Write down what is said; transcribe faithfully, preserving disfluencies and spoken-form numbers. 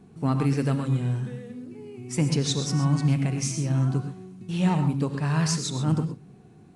Com a brisa da manhã, senti as suas mãos me acariciando e ao me tocar, sussurrando: